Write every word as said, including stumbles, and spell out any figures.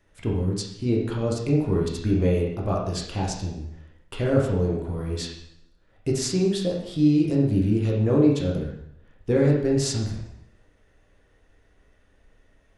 Afterwards, he had caused inquiries to be made about this casting, careful inquiries. It seems that he and Vivi had known each other. There had been something.